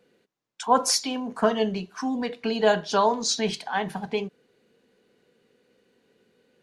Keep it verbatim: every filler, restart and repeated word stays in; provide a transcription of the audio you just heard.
Trotzdem können die Crewmitglieder Jones nicht einfach den